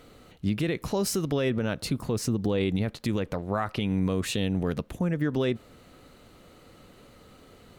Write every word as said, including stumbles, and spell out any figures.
You get it close to the blade, but not too close to the blade. And you have to do like the rocking motion where the point of your blade